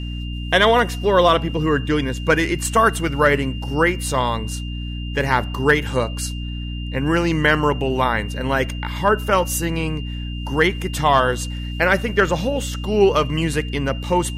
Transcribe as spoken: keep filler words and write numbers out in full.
And I want to explore a lot of people who are doing this, but it, it starts with writing great songs that have great hooks and really memorable lines and like heartfelt singing, great guitars. And I think there's a whole school of music in the post